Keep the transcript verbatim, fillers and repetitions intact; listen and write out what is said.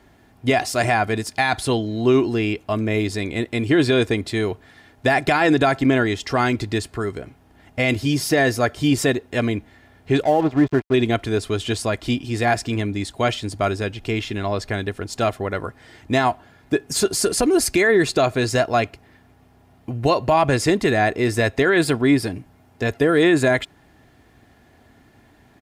Yes, I have it. It's absolutely amazing. And, and here's the other thing, too. That guy in the documentary is trying to disprove him. And he says, like he said, I mean, his all of his research leading up to this was just like he he's asking him these questions about his education and all this kind of different stuff or whatever. Now, the, so, so some of the scarier stuff is that, like, what Bob has hinted at is that there is a reason that there is actually